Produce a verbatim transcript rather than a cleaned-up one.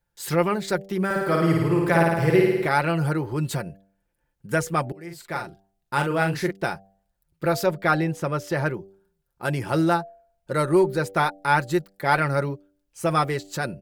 श्रवण शक्तिमा कमी हुनुका धेरै कारणहरू हुन्छन्, जसमा बुढेसकाल, आनुवांशिकता, प्रसवकालीन समस्याहरू अनि हल्ला र रोग जस्ता आर्जित कारणहरू समावेश छन्।